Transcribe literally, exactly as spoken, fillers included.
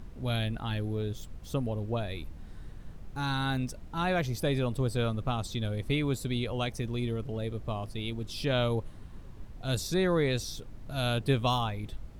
when I was somewhat away. And I've actually stated on Twitter in the past, you know, if he was to be elected leader of the Labour Party, it would show a serious uh, divide